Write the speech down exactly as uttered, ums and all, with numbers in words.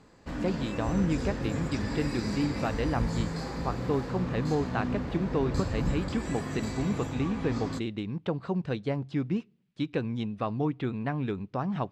cái gì đó như các điểm dừng trên đường đi và để làm gì, hoặc tôi không thể mô tả cách chúng tôi có thể thấy trước một tình huống vật lý về một địa điểm trong không thời gian chưa biết, chỉ cần nhìn vào môi trường năng lượng toán học